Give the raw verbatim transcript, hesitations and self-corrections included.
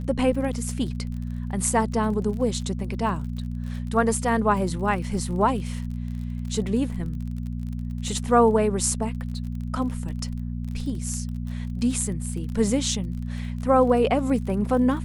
the paper at his feet, and sat down with a wish to think it out, to understand why his wife, his wife, should leave him, should throw away respect, comfort, peace, decency, position, throw away everything for nothing.